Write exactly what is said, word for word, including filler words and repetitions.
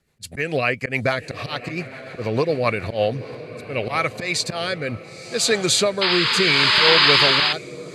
it's been like getting back to hockey with a little one at home. It's been a lot of FaceTime and missing the summer routine filled with a lot